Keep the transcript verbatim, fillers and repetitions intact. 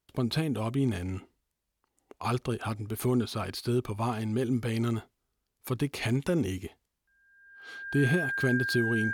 spontant op i en anden. Aldrig har den befundet sig et sted på vejen mellem banerne, for det kan den ikke. Det er her kvanteteorien